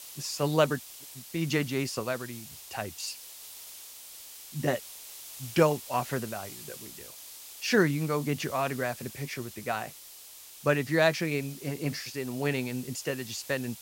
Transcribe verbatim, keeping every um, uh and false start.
celebrity, B J J celebrity types that don't offer the value that we do. Sure, you can go get your autograph and a picture with the guy, but if you're actually in, in, interested in winning, and instead of just spending